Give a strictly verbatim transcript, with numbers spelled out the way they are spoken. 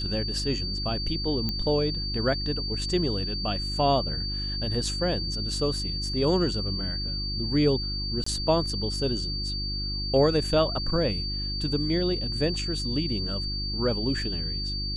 to their decisions by people employed, directed, or stimulated by Father and his friends and associates, the owners of America, the real responsible citizens, or they fell a prey to the merely adventurous leading of revolutionaries.